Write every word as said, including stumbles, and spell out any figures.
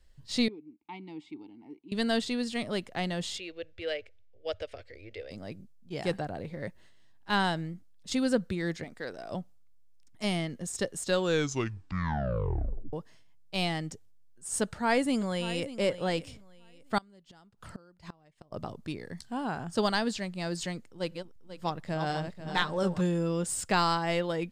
She, I know she wouldn't. Even though she was drinking, like, I know she would be like, what the fuck are you doing? Like, yeah. get that out of here. Um, she was a beer drinker, though. And st- still is, like, beer. And surprisingly, surprisingly, it, like, from the jump, curbed how I felt about beer. Ah. So when I was drinking, I was drink like, like vodka, vodka Malibu, Sky, like,